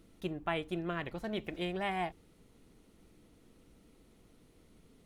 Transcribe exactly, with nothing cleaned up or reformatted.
กินไปกินมาเดี๋ยวก็สนิทกันเองแหละ